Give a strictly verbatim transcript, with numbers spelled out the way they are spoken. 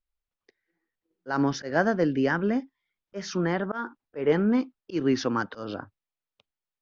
La mossegada del diable és una herba perenne i rizomatosa.